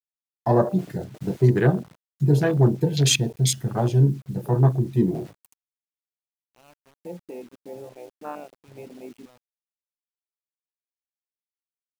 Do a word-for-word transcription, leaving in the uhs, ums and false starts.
A la pica de pedra desaigüen tres aixetes que ragen de forma contínua. Percebe pelo menos na primeiro mês de